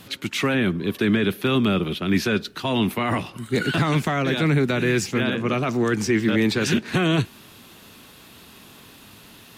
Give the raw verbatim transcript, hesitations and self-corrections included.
to portray him if they made a film out of it? And he said Colin Farrell. Yeah, Colin Farrell, I yeah. don't know who that is, but, yeah. but I'll have a word and see if you'd be interested.